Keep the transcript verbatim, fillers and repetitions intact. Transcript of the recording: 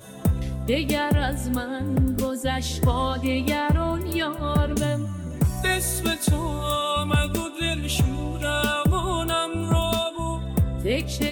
دگر از من گذشت با دگران یار بم. اسم تو آمد و دل شورمانم را بود.